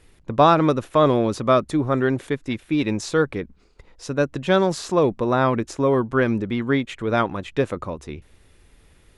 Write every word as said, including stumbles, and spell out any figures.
The bottom of the funnel was about two hundred fifty feet in circuit, so that the gentle slope allowed its lower brim to be reached without much difficulty.